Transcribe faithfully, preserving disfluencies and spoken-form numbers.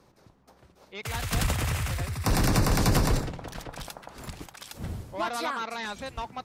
एक लास्ट है, ओवर वाला मार रहा है यहाँ से, नॉक मत